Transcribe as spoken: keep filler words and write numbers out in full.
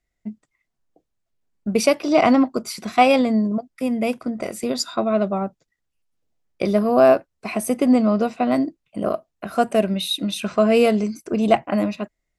بشكل انا ما كنتش اتخيل ان ممكن ده يكون تأثير صحاب على بعض. اللي هو حسيت ان الموضوع فعلا اللي هو خطر، مش مش رفاهية اللي انت تقولي لا انا مش